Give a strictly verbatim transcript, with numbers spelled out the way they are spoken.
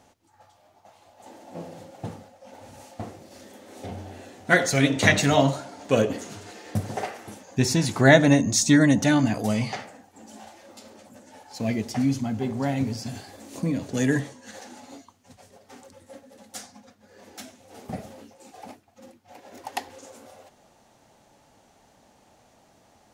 Alright, so I didn't catch it all, but this is grabbing it and steering it down that way. So I get to use my big rag as a cleanup later.